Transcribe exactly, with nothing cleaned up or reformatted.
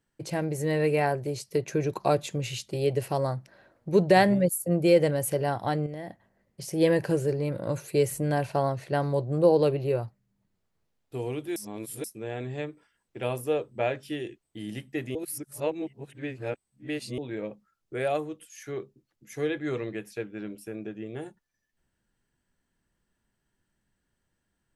Geçen bizim eve geldi işte çocuk açmış işte yedi falan. Bu Hı hı. denmesin diye de mesela anne işte yemek hazırlayayım of yesinler falan filan modunda olabiliyor. Doğru diyorsunuz. Aslında yani hem biraz da belki iyilik dediğim sıksal mutlu bir bir şey oluyor. Veyahut şu şöyle bir yorum getirebilirim senin dediğine.